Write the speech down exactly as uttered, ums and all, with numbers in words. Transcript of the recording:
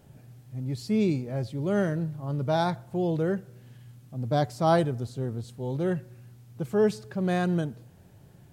And you see, as you learn, on the back folder, on the back side of the service folder, the first commandment